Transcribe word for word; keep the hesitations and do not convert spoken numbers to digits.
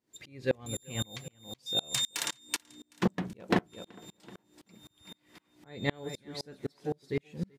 piezo on the panel. So, yep, yep. Alright, now let's reset this pole station.